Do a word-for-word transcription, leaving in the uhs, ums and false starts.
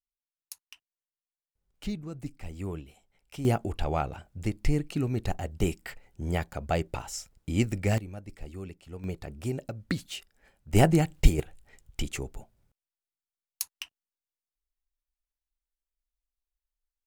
Kidwa dhi Kayole kia Utawala, dhi tir kilomita adek nyaka bypass. Idh gari madhi Kayole kilomita gin abich. Dhi adhi atir tichopo.